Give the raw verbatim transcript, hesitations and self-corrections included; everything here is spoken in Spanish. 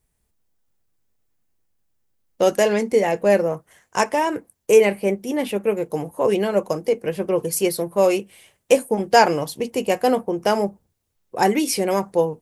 Totalmente de acuerdo. Acá en Argentina yo creo que como hobby, no lo conté, pero yo creo que sí es un hobby, es juntarnos. Viste que acá nos juntamos al vicio nomás